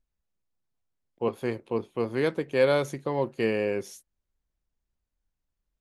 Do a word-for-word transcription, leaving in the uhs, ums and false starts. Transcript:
Pues sí, pues, pues fíjate que era así como que, es-